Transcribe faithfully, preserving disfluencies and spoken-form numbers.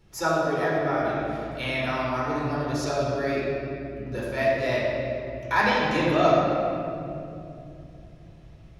celebrate everybody. And um, I really wanted to celebrate the fact that I didn't give up.